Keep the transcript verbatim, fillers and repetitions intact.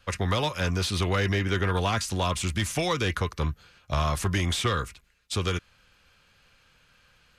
much more mellow, and this is a way maybe they're going to relax the lobsters before they cook them uh, for being served, so that